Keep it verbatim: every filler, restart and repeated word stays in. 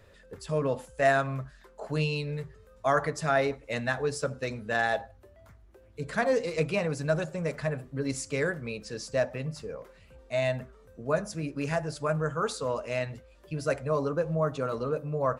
the total femme queen archetype. And that was something that it kind of, again, it was another thing that kind of really scared me to step into. And once we, we had this one rehearsal and he was like, no, a little bit more, Jonah, a little bit more.